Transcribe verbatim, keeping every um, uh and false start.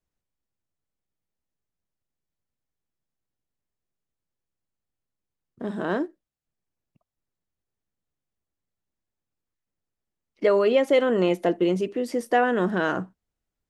Ajá. Le voy a ser honesta, al principio sí estaba enojada.